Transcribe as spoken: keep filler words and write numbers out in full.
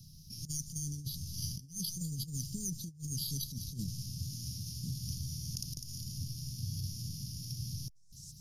Black Diamonds, and our score was only thirty-two over sixty-two.